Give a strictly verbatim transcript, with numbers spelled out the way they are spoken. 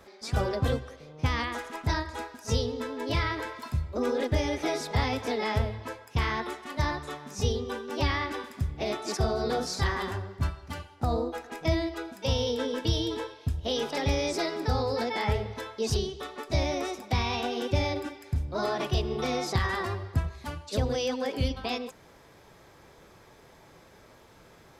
Schonebroek gaat dat zien, ja. Boerenburgers buitenlui gaat dat zien, ja. Het is kolossaal. Ook een baby heeft al eens een dolle bui. Je ziet het beiden morgen in de zaal. Jongen, jongen, u bent